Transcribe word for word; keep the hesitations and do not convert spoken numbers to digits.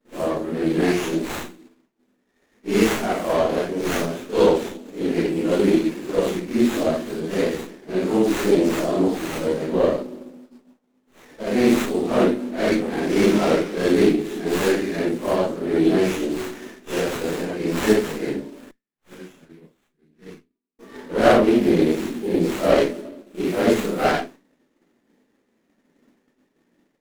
organization is a part that we must stop in getting a lead because it is much to the test and those things are not very well. Against all hope, Abraham encouraged their leaders and they became part of the many nations just as had been said to him. Without weakening in his faith, he faced the fact